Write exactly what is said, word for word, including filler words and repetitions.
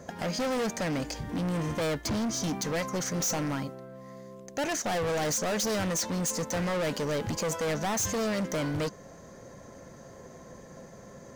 are heliothermic, meaning that they obtain heat directly from sunlight. The butterfly relies largely on its wings to thermoregulate because they are vascular and thin, making